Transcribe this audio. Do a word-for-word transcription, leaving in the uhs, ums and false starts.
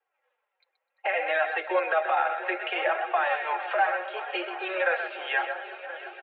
È nella seconda parte che appaiono Franky e Ingrassia.